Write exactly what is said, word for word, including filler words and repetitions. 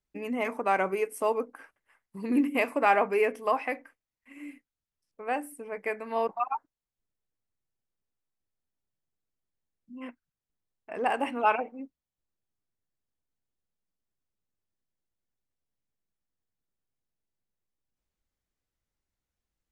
مين هياخد عربية سابق ومين هياخد عربية لاحق. بس فكان الموضوع. لا ده احنا العربية.